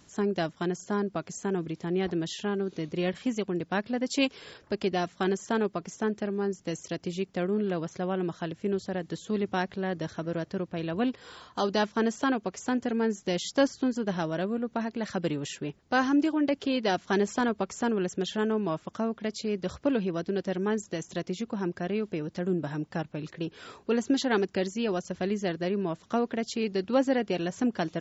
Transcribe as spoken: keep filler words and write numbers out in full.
څنګه د افغانستان، پاکستان او بریتانیا د مشرانو د درې اړخیزې غونډې په هکله ده چې پکې د افغانستان او پاکستان ترمنځ د ستراتیژیک تړون له وسلوالو مخالفینو سره د سولې په هکله د خبرو اترو پیلول او د افغانستان او پاکستان ترمنځ د شته ستونزو د هوارولو په هکله خبرې وشوې. په همدې غونډه کې د افغانستان او پاکستان ولسمشرانو موافقه وکړه چې د خپلو هیوادونو ترمنځ د ستراتیژیکو همکاریو په یو تړون به هم کار پیل کړي. ولسمشر احمد کرزي او آصف علي زرداري موافقه وکړه چې د دوه زره دیارلسم کال تر